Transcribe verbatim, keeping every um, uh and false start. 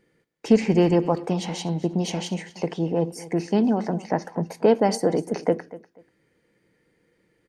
Тэр хэрээрээ буддын шашин бидний шашин шүтлэг хийгээд сэтгэлгээний уламжлалт хүндтэй байр суурь эзэлдэг.